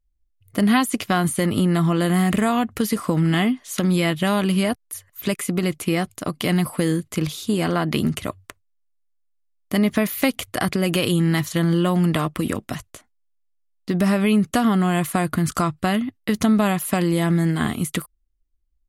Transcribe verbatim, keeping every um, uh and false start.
Den här sekvensen innehåller en rad positioner som ger rörlighet, flexibilitet och energi till hela din kropp. Den är perfekt att lägga in efter en lång dag på jobbet. Du behöver inte ha några förkunskaper utan bara följa mina instruktioner.